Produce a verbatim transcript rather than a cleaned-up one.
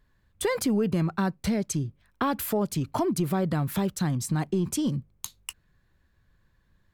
twenty wey dem add thirty, add forty, come divide am five times na eighteen.